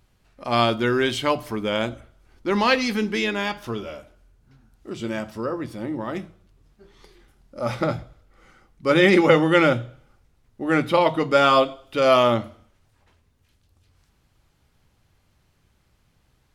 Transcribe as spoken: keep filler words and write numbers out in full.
Uh, there is help for that. There might even be an app for that. There's an app for everything, right? Uh, but anyway, we're gonna we're gonna talk about uh,